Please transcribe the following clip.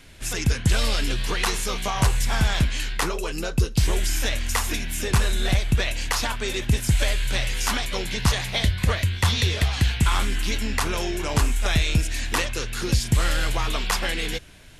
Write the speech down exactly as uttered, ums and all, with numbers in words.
Say the Don, the greatest of all time. Blow another dro sack, seats in the lap back. Chop it if it's fat pack. Smack gon' get your hat cracked. Yeah, I'm getting blowed on things. Let the kush burn while I'm turning it.